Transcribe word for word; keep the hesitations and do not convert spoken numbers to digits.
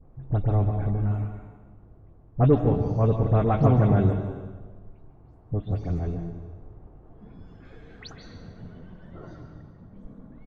quanta roba carbonara. Ma dopo vado a portare l'acqua al cammello. Non sta il cammello.